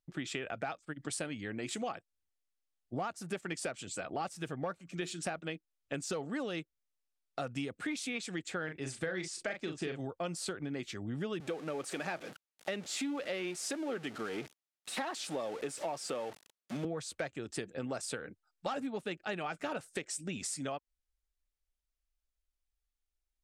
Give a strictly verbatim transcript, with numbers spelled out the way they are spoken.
appreciate about three percent a year nationwide. Lots of different exceptions to that, lots of different market conditions happening. And so really, uh, the appreciation return is very speculative or uncertain in nature. We really don't know what's going to happen. And to a similar degree, cash flow is also more speculative and less certain. A lot of people think, I know, I've got a fixed lease. You know,